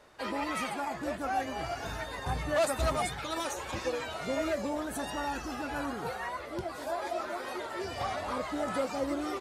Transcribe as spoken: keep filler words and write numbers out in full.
Google subscribe click करना है बस चलो बस चलो बस Google Google subscribe click करना है आरपीएस जलपाईगुड़ी